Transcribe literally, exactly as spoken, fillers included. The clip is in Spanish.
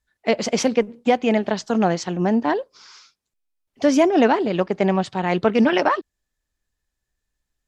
es, es el que ya tiene el trastorno de salud mental, entonces ya no le vale lo que tenemos para él, porque no le vale.